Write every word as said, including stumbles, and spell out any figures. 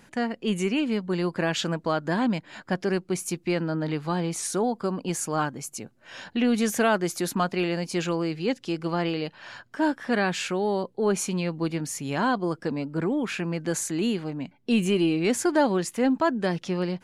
и деревья были украшены плодами, которые постепенно наливались соком и сладостью. Люди с радостью смотрели на тяжелые ветки и говорили: «Как хорошо, осенью будем с яблоками, грушами да сливами». И деревья с удовольствием поддакивали: